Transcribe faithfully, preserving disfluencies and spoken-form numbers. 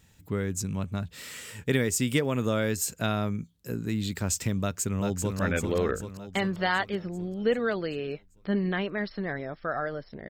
words and whatnot. Anyway, so you get one of those. Um, they usually cost ten bucks in an old book. And that is literally the nightmare scenario for our listeners.